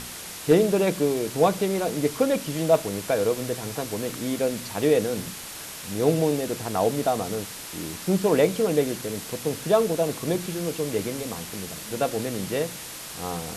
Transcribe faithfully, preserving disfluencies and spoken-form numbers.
개인들의 그 동학개미란 이게 금액 기준이다 보니까 여러분들이 항상 보면 이런 자료에는 내용문에도 다 나옵니다만은 순서로 랭킹을 매길 때는 보통 수량보다는 금액 기준으로 좀 매기는 게 많습니다. 그러다 보면 이제 아,